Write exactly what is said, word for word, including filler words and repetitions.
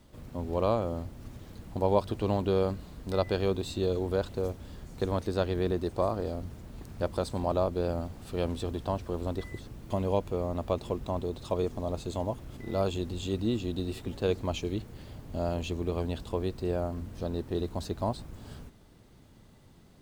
Donc voilà, euh, on va voir tout au long de, de la période aussi euh, ouverte euh, quelles vont être les arrivées et les départs. Et, euh, et après à ce moment-là, ben, au fur et à mesure du temps, je pourrais vous en dire plus. En Europe, euh, on n'a pas trop le temps de, de travailler pendant la saison morte. Là, j'ai dit, j'ai eu des difficultés avec ma cheville. Euh, j'ai voulu revenir trop vite et euh, j'en ai payé les conséquences.